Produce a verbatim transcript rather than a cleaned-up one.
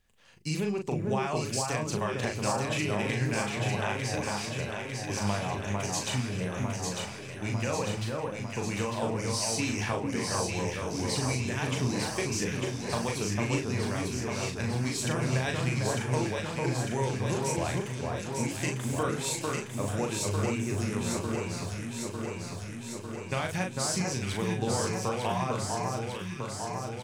Even with the Even wild with the extent wild of our technology and international access is mind-boggling. It's too narrow. We know it, but we don't always see how big our world is. So we naturally fixate on what's immediately around us. And when we start imagining what this world looks like, we think first of what is immediately around us. Now, I've had seasons where the Lord, for odds,